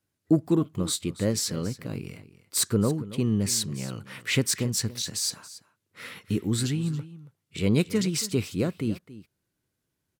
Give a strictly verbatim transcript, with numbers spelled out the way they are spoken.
Ukrutnosti té se lekaje, cknouti nesměl, všecken se třesa. I uzřím, že někteří z těch jatých